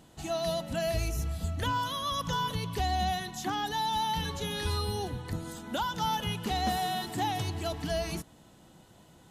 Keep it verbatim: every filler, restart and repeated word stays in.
Your place, nobody can challenge you. Nobody can take your place.